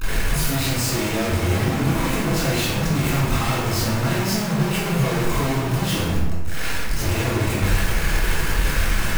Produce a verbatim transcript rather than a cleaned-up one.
C E O here, invitation to become part of this amazing mission of a core vision. Together we can